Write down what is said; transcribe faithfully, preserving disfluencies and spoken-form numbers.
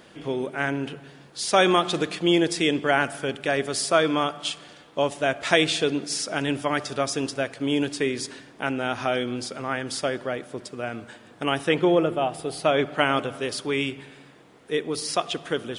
And so much of the community in Bradford gave us so much of their patience and invited us into their communities and their homes, and I am so grateful to them. And I think all of us are so proud of this. We, it was such a privilege